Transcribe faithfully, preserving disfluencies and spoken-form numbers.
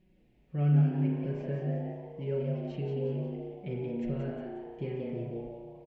Ronald McPherson, Leong Chee Min, and Chua Thian Poh.